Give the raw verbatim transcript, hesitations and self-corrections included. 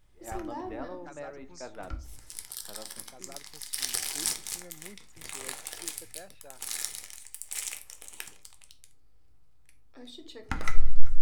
É o nome dela ou Mary de casado? Casado com casado com filhos. Esse filme é muito difícil, é difícil até achar. I should check this.